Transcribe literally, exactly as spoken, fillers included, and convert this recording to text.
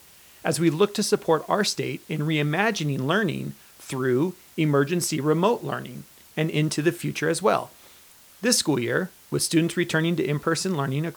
as we look to support our state in reimagining learning through emergency remote learning and into the future as well. This school year, with students returning to in-person learning